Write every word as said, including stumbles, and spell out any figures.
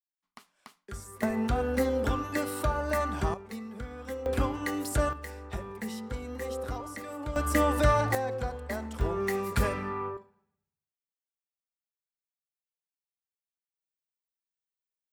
Ist ein Mann in den Brunnen gefallen, hab ihn hören plumpsen. Hätt ich ihn nicht rausgeholt, so wär er glatt ertrunken.